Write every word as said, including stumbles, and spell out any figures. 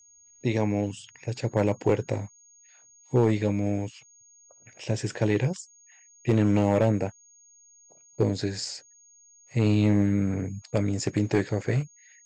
digamos, la chapa de la puerta o digamos las escaleras tienen una baranda. Entonces, em, también se pintó de café